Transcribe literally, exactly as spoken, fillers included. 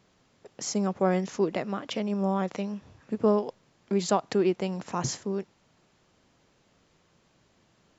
Singaporean food that much anymore. I think people resort to eating fast food.